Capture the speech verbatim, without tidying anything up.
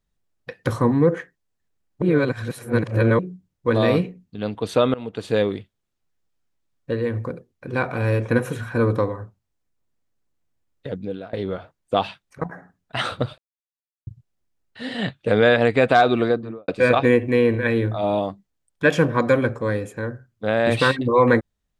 التخمر. ايه ولا خلصنا التنوع ولا اه، ايه؟ الانقسام المتساوي. الانق- لا، آه، التنفس الخلوي طبعا. يا ابن اللعيبة صح. صح. تمام، احنا كده تعادل لغاية دلوقتي كده صح؟ اتنين اتنين، ايوه. اه. لا، عشان محضر لك كويس، ها. مش معنى ان ماشي. هو مجال